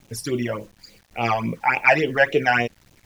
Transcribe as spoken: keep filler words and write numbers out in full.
the studio. Um, I, I didn't recognize